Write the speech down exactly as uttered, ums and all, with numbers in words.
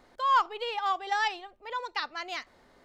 ก็ออกไปดิออกไปเลยไม่ต้องมากลับมาเนี่ย